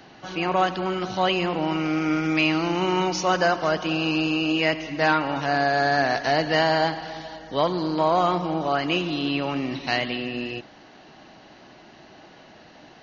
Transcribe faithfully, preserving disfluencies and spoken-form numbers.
مغفرة خير من صدقة يتبعها أذى والله غني حليم.